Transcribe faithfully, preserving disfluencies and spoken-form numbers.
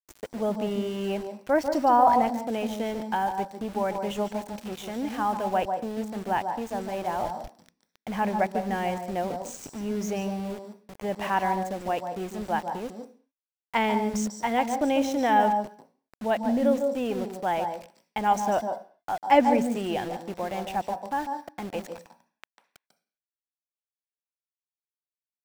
will be, first of all, an explanation of the keyboard visual presentation, how the white keys and black keys are laid out, and how to recognize notes using the patterns of white keys and black keys, and an explanation of what middle C looks like, and also every C on the keyboard in treble clef and bass clef.